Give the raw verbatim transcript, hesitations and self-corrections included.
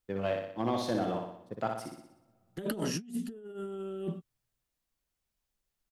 C'est vrai. On enchaîne alors. C'est parti. D'accord, juste euh,